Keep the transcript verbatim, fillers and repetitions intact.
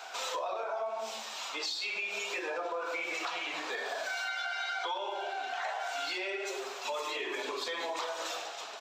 तो अगर हम इस सी डी ई के जगह पर बी डी ई लिखते हैं तो ये और ये बिल्कुल सेम हो गया।